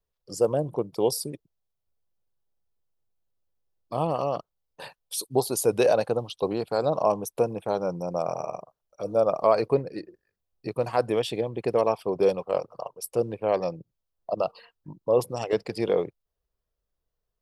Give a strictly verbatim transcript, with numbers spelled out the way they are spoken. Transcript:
زمان كنت بُصّي آه، آه. بُص بُصّي تصدّقي أنا كده مش طبيعي فعلًا، آه مستني فعلًا إن أنا إن أنا آه يكون ي يكون حد ماشي جنبي كده والعب في ودانه فعلًا، آه مستني فعلًا. أنا ناقصني حاجات كتير أوي.